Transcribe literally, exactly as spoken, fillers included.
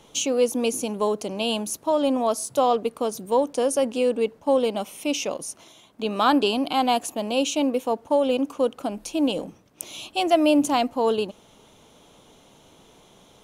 issue is missing voter names, polling was stalled because voters argued with polling officials, demanding an explanation before polling could continue. In the meantime, polling